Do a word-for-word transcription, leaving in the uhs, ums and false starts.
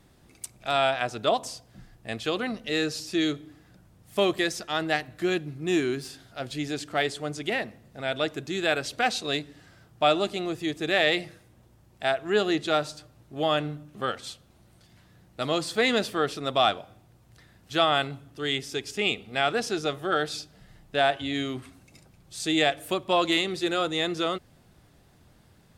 uh, as adults and children is to focus on that good news of Jesus Christ once again. And I'd like to do that especially by looking with you today at really just one verse. The most famous verse in the Bible, John three sixteen. Now, this is a verse that you see at football games, you know, in the end zone.